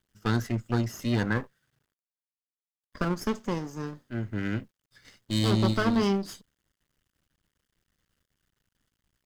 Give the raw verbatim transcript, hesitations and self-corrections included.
infância influencia, né? Com certeza. Uhum. E... Não, totalmente.